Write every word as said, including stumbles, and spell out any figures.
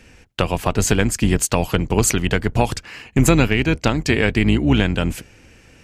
Darauf hatte Selenskyj jetzt auch in Brüssel wieder gepocht. In seiner Rede dankte er den E U-Ländern